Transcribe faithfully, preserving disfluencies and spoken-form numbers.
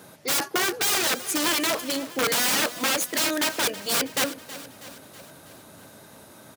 La curva de oxígeno vinculado muestra una pendiente